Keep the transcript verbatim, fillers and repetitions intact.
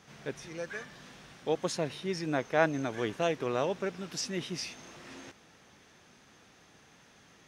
Έτσι. Τι λέτε? Όπως αρχίζει να κάνει, να βοηθάει το λαό, πρέπει να το συνεχίσει.